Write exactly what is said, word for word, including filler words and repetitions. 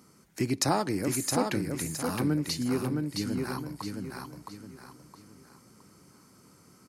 Vegetarier, Vegetarier futtern den armen Tieren ihre Nahrung.